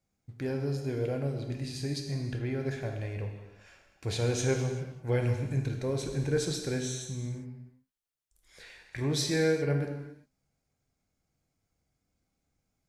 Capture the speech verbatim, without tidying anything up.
Olimpiadas de verano dos mil dieciséis en Río de Janeiro. Pues ha de ser, bueno, entre todos, entre esos tres, mm, Rusia, Gran Bretaña.